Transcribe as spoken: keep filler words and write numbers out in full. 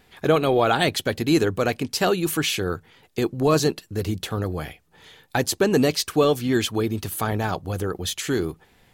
I don't know what I expected either, but I can tell you for sure it wasn't that he'd turn away. I'd spend the next twelve years waiting to find out whether it was true,